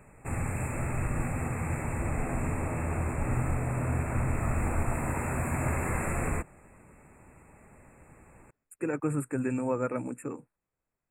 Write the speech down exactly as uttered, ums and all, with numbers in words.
Es que la cosa es que el Denuvo agarra mucho,